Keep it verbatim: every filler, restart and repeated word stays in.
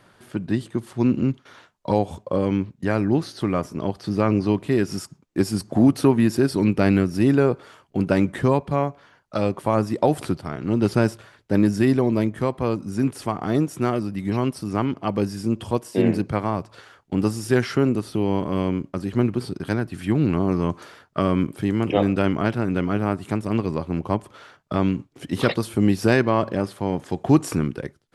für dich gefunden, auch ähm, ja loszulassen, auch zu sagen, so, okay, es ist, es ist gut so, wie es ist und deine Seele und dein Körper äh, quasi aufzuteilen. Ne? Das heißt, deine Seele und dein Körper sind zwar eins, ne, also die gehören zusammen, aber sie sind trotzdem Mhm. separat. Und das ist sehr schön, dass du, ähm, also ich meine, du bist relativ jung, ne? Also ähm, für jemanden in Ja. deinem Alter, in deinem Alter hatte ich ganz andere Sachen im Kopf. Ähm, ich habe das für mich selber erst vor, vor kurzem entdeckt.